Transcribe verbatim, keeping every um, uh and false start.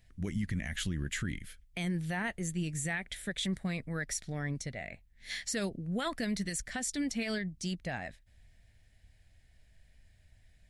what you can actually retrieve. And that is the exact friction point we're exploring today. So welcome to this custom-tailored deep dive.